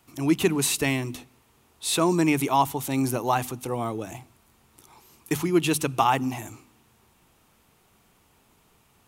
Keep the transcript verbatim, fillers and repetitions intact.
and we could withstand so many of the awful things that life would throw our way if we would just abide in him.